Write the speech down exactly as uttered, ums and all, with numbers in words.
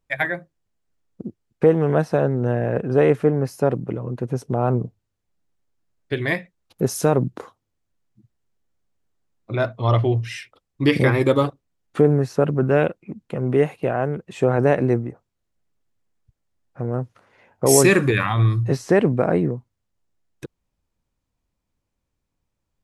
في حاجة. فيلم مثلا آه، زي فيلم السرب لو انت تسمع عنه. فيلم ايه؟ السرب. لا معرفوش، بيحكي عن ايه ده بقى؟ فيلم السرب ده كان بيحكي عن شهداء ليبيا. تمام. هو الف... السرب يا عم. السرب، ايوه.